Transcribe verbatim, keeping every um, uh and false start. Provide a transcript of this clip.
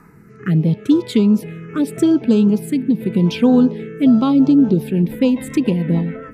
and their teachings are still playing a significant role in binding different faiths together.